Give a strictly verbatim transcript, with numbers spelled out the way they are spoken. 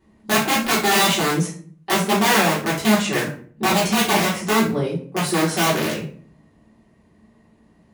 Different definitions, as the wearer or teacher, may be taken accidentally or suicidally.